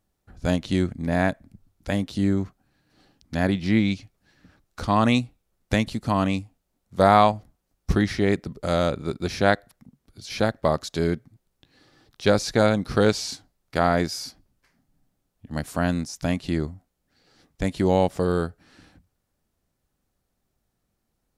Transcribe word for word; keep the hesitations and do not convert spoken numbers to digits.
Thank you. Nat, thank you. Natty G. Connie, thank you, Connie. Val, appreciate the uh, the, the Shack, Shack box, dude. Jessica and Chris, guys, you're my friends. Thank you. Thank you all for